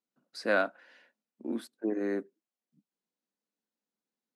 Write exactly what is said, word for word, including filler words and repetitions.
O sea, usted